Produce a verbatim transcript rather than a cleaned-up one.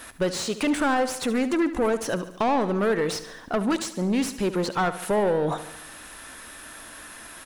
But she contrives to read the reports of all the murders, of which the newspapers are full.